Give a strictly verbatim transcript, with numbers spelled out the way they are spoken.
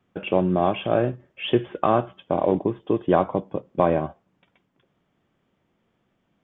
John Marshall, Schiffsarzt war Augustus Jacob Weyer.